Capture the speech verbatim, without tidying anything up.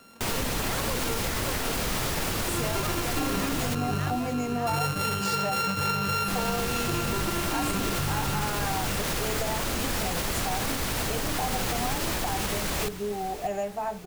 O menino autista foi assim, a, a, ele é arquiteto, sabe? Ele estava tão agitado dentro do elevador